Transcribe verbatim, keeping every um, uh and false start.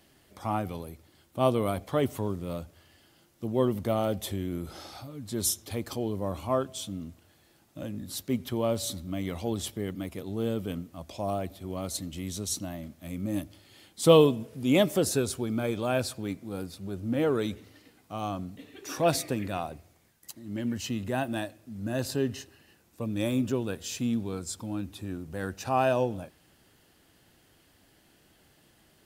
privately. Father, I pray for the, the Word of God to just take hold of our hearts and, and speak to us. May your Holy Spirit make it live and apply to us in Jesus' name. Amen. So the emphasis we made last week was with Mary um, trusting God. Remember, she'd gotten that message from the angel that she was going to bear a child.